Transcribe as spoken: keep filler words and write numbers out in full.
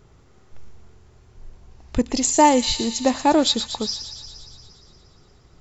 потрясающий у тебя хороший вкус